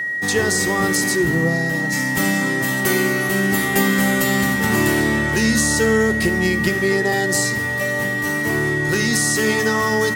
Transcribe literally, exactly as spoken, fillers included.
just wants to ask, please sir, can you give me an answer? Please say no.